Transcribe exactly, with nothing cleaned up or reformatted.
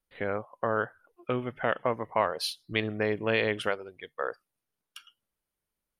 are ovipar- oviparous, meaning they lay eggs rather than give birth.